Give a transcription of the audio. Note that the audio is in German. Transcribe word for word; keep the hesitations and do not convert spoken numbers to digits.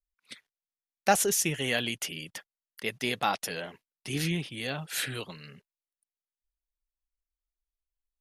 Das ist die Realität der Debatte, die wir hier führen.